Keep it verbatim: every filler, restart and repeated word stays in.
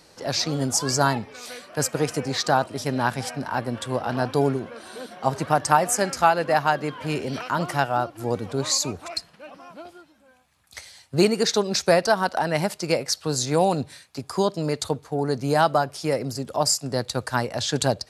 erschienen zu sein. Das berichtet die staatliche Nachrichtenagentur Anadolu. Auch die Parteizentrale der H D P in Ankara wurde durchsucht. Wenige Stunden später hat eine heftige Explosion die Kurdenmetropole Diyarbakir im Südosten der Türkei erschüttert.